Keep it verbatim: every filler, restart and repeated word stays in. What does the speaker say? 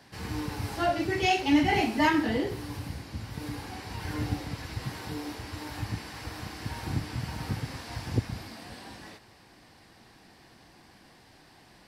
So if you take another example,